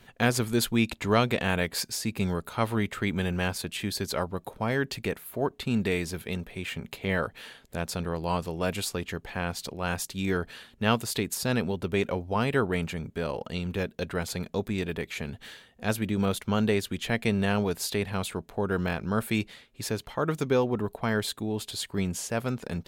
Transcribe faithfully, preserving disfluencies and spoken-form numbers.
As of this week, drug addicts seeking recovery treatment in Massachusetts are required to get fourteen days of inpatient care. That's under a law the legislature passed last year. Now the state Senate will debate a wider-ranging bill aimed at addressing opiate addiction. As we do most Mondays, we check in now with State House reporter Matt Murphy. He says part of the bill would require schools to screen seventh and